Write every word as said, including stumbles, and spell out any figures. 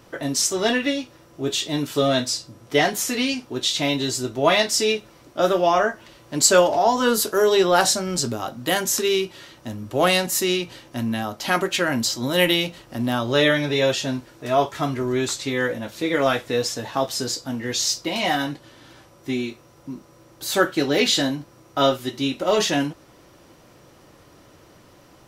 and salinity, which influence density, which changes the buoyancy of the water. And so all those early lessons about density and buoyancy and now temperature and salinity and now layering of the ocean, they all come to roost here in a figure like this that helps us understand the circulation of the deep ocean.